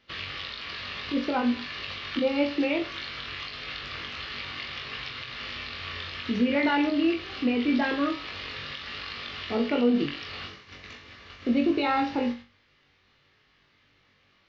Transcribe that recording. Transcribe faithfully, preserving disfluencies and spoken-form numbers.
this one. Next में जीरा डालूंगी, मेथी दाना और कलौंजी। तो देखो प्याज हल्का